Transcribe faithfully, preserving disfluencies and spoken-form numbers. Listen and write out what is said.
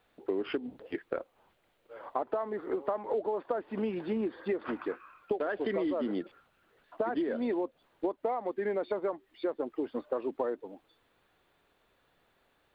вышибать их-то. А там, их, там около ста семи единиц техники. ста семи единиц? ста семи, вот, вот там, вот именно сейчас я, вам, сейчас я вам точно скажу по этому.